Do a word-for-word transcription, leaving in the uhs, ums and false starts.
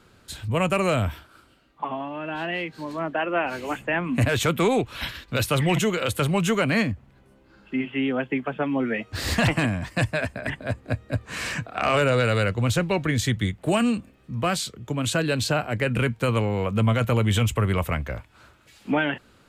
Bona tarda. Hola, Àlex, molt bona tarda. Com estem? Eh, això tu. Estàs molt, jug... Estàs molt juganer. Sí, sí, ho estic passant molt bé. A veure, a veure, a veure, comencem pel principi. Quan vas començar a llançar aquest repte d'amagar televisions per Vilafranca? Bueno,